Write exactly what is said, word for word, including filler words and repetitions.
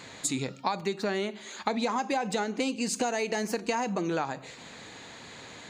है, आप देख रहे हैं। अब यहाँ पे आप जानते हैं कि इसका राइट आंसर क्या है, बंगला है।